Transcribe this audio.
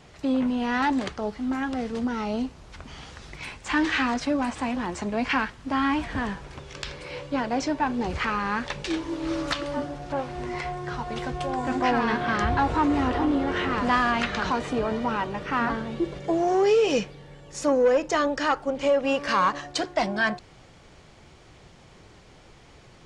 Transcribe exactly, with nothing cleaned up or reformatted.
ปีนี้หนูโตขึ้นมากเลยรู้ไหมช่างคะช่วยวัดไซส์หลานฉันด้วยค่ะได้ค่ะอยากได้ชุดแบบไหนคะขอเป็นกระโปรงกระโปรงนะคะเอาความยาวเท่านี้ละค่ะได้ค่ะขอสีหวานๆนะคะอุ้ยสวยจังค่ะคุณเทวีขาชุดแต่งงาน